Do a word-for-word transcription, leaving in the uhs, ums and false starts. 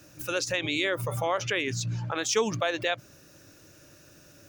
for this time of year for forestry, it's, and it shows by the depth